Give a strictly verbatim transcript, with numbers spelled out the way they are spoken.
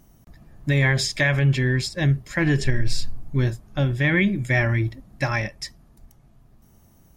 They are scavengers and predators with a very varied diet.